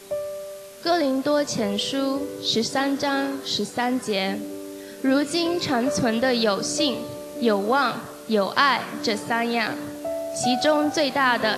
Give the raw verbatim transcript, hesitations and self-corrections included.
哥林多前书十三章十三节，如今常存的有信、有望、有爱这三样，其中最大的